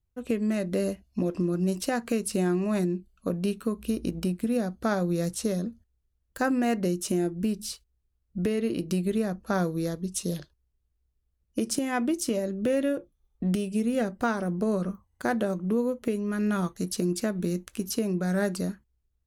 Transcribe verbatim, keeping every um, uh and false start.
ki medde mot mot ni cak ki i ceng angwen odiko ki i digri apar wiye acel ka medde i ceng abic bedo i digri apar wiye abicel. I ceng abicel bedo digri apar aboro ka dok dwogo piny manok i ceng cabit ki ceng baraja